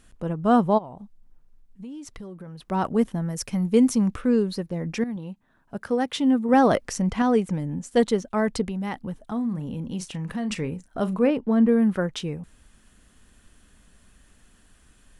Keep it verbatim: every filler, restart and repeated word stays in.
But above all, these pilgrims brought with them as convincing proofs of their journey a collection of relics and talismans such as are to be met with only in Eastern countries, of great wonder and virtue.